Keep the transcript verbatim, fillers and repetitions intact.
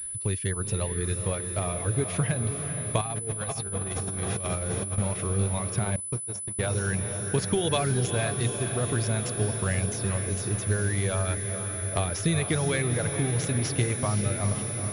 play favorites at Elevated, but uh, our good friend Bob over at Surly, who we've uh, known for a really long time, put this together. And what's cool about it is that it, it represents both brands. You know, it's it's very uh, uh, scenic in a way. We've got a cool cityscape on the on the